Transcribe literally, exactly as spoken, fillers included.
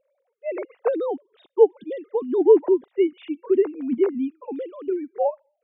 Alex alors spoke for no one could say she couldn't immediately comment on the report.